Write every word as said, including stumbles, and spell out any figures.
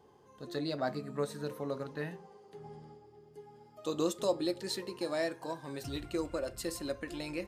तो चलिए बाकी की प्रोसीजर फॉलो करते हैं। तो दोस्तों अब इलेक्ट्रिसिटी के वायर को हम इस लीड के ऊपर अच्छे से लपेट लेंगे।